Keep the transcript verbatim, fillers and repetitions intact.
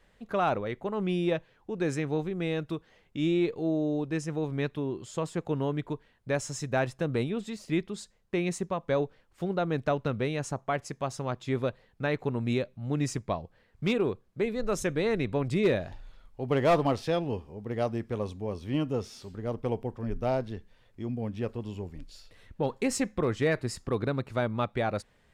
E claro, a economia, o desenvolvimento e o desenvolvimento socioeconômico dessa cidade também. E os distritos têm esse papel fundamental também, essa participação ativa na economia municipal. Miro, bem-vindo à C B N, bom dia. Obrigado, Marcelo, obrigado aí pelas boas-vindas, obrigado pela oportunidade e um bom dia a todos os ouvintes. Bom, esse projeto, esse programa que vai mapear as